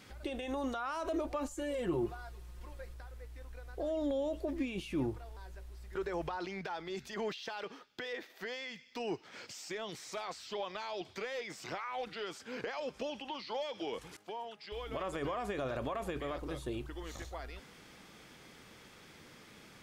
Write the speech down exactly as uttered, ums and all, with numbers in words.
Entendendo nada, meu parceiro. Ô, louco, bicho. Derrubar lindamente e ruxaram perfeito. Sensacional. Três rounds. É o ponto do jogo. Fonte, olho. Bora ver, bora ver, galera. Bora ver o que vai acontecer aí.